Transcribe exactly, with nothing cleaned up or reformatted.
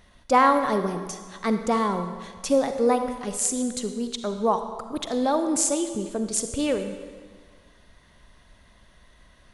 Down I went, and down, till at length I seemed to reach a rock which alone saved me from disappearing.